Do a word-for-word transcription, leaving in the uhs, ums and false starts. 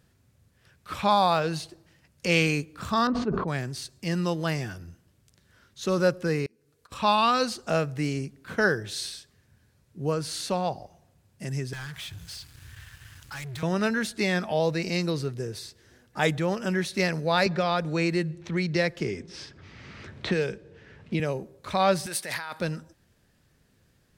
caused a consequence in the land, so that the cause of the curse was Saul and his actions. I don't understand all the angles of this. I don't understand why God waited three decades to, you know, cause this to happen.